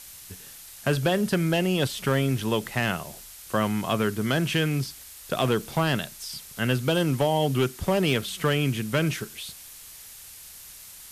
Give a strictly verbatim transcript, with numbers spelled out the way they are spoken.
has been to many a strange locale, from other dimensions to other planets, and has been involved with plenty of strange adventures.